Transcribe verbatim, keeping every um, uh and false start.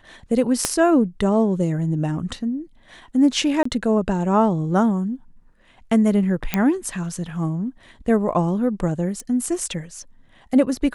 that it was so dull there in the mountain, and that she had to go about all alone, and that in her parents' house at home there were all her brothers and sisters, and it was because